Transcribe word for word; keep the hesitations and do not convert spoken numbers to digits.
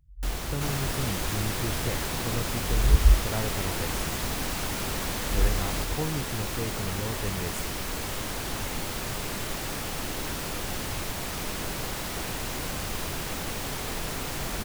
人の肉に吸肉してその基準に作られたのです。それが今日の聖句の要点です。